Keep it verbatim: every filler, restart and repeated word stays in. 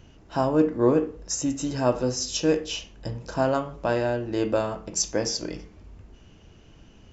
Howard Road City Harvest Church and Kallang Paya Lebar Expressway